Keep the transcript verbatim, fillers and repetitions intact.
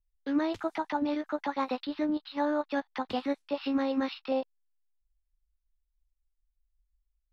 うまいこと止めることができずに地表をちょっと削ってしまいまして、